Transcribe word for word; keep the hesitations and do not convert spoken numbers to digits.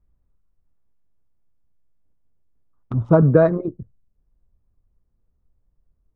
صدقني